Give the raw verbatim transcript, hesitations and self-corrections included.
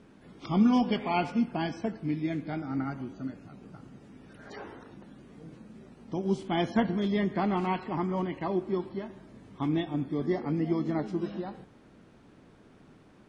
हम लोगों के पास भी पैंसठ मिलियन टन अनाज उस समय था गोदाम। तो उस पैंसठ मिलियन टन अनाज का हम लोगों ने क्या उपयोग किया? हमने अंत्योदय अन्न योजना शुरू किया।